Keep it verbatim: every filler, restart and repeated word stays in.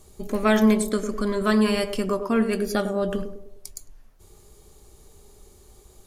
upoważniać do wykonywania jakiegokolwiek zawodu.